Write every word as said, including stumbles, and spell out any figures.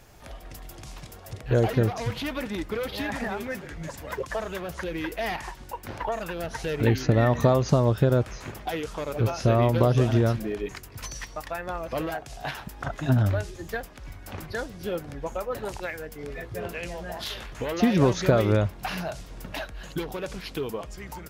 يا كابتن اول شيء بردي كل اول شيء بردي قرد بسري اه قرد بسري عليك السلام خالصة بخيرت اي قرد بسري السلام باشا جيان والله بس جد جد جد بقى بس لعبتي تيجي بوكس كاب يا لو خلك مشتوبة